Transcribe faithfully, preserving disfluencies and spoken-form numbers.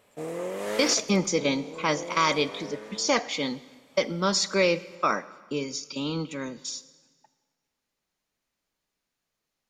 This incident has added to the perception that Musgrave Park is dangerous.